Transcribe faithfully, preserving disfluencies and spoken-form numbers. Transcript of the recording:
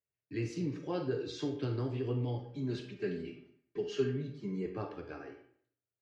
Les cimes froides sont un environnement inhospitalier pour celui qui n'y est pas préparé.